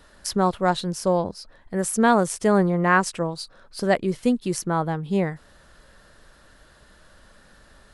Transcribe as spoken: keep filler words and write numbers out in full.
smelt Russian souls, and the smell is still in your nostrils, so that you think you smell them here.